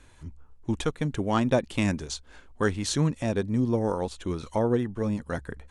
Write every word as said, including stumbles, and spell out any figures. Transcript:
who took him to Wyandotte, Kansas, where he soon added new laurels to his already brilliant record.